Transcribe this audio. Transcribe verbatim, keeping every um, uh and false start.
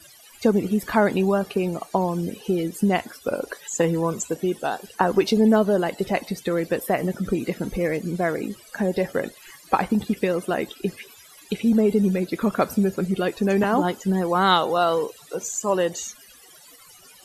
told me that he's currently working on his next book. So he wants the feedback. Uh, which is another like detective story, but set in a completely different period and very kind of different. But I think he feels like if if he made any major cock-ups in this one, he'd like to know now. I'd like to know. Wow, well, a solid